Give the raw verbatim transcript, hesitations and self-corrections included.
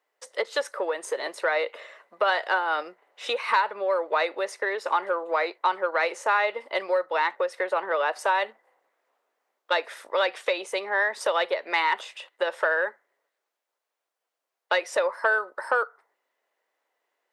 it's just coincidence, right? But um, she had more white whiskers on her white on her right side and more black whiskers on her left side, like like facing her, so like it matched the fur. Like so, her her